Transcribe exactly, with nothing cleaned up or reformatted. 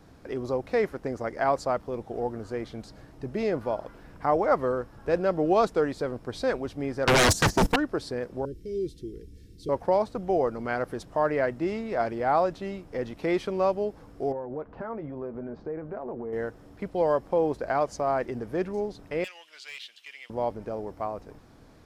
It was okay for things like outside political organizations to be involved. However, that number was thirty-seven percent, which means that around sixty-three percent were opposed to it. So across the board, no matter if it's party I D, ideology, education level, or what county you live in in the state of Delaware, people are opposed to outside individuals and organizations getting involved in Delaware politics.